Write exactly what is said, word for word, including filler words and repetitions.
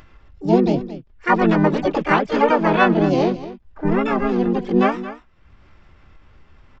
ஏண்டி அவ நம்ம வீட்டுக்கு காய்ச்சலோட வராங்கறியே, கொரோனாவா இருந்துச்சுன்னா